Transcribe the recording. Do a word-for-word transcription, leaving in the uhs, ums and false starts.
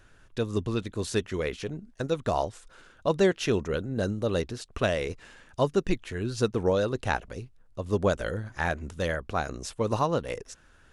of the political situation and of golf, of their children and the latest play, of the pictures at the Royal Academy, of the weather and their plans for the holidays.